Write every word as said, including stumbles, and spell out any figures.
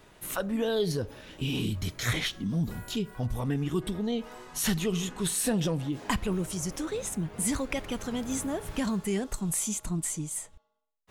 fabuleuse et des crèches du monde entier. On pourra même y retourner. Ça dure jusqu'au cinq janvier. Appelons l'office de tourisme zéro quatre quatre-vingt-dix-neuf quarante et un trente-six trente-six.